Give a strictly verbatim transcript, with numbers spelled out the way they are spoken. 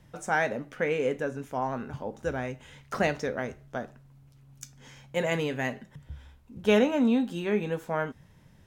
outside and pray it doesn't fall and hope that I clamped it right. But in any event, getting a new gi or uniform